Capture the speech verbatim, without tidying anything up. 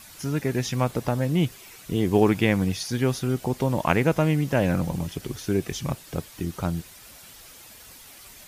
続けてしまったために、ボールゲームに出場することのありがたみみたいなのが、まあちょっと薄れてしまったっていう感